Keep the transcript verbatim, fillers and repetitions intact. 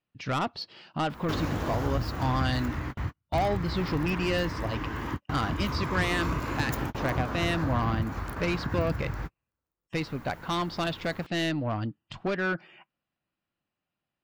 drops. Uh, of course, you can follow us on all the social medias, like uh, Instagram at Trek F M. We're on Facebook at facebook dot com slash Trek F M. We're on Twitter